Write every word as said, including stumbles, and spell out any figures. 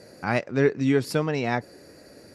I there you have so many act